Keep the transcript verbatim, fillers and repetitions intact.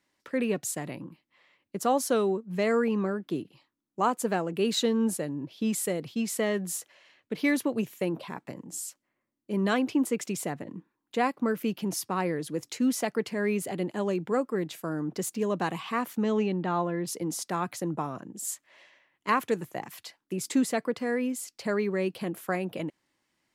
pretty upsetting. It's also very murky. Lots of allegations and he said, he saids. But here's what we think happens. In nineteen sixty-seven, Jack Murphy conspires with two secretaries at an L A brokerage firm to steal about a half million dollars in stocks and bonds. After the theft, these two secretaries, Terry Ray Kent Frank and